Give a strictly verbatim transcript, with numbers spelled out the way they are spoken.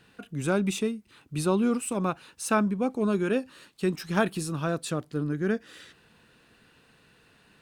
Güzel bir şey. Biz alıyoruz ama sen bir bak ona göre. Çünkü herkesin hayat şartlarına göre